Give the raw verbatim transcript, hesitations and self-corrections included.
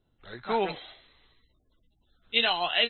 Very cool. You know,